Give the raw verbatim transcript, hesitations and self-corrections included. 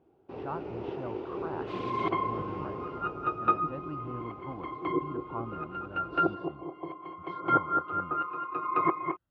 Shot and shell crashed into the northern ranks, and a deadly hail of bullets beat upon them without ceasing. It still came.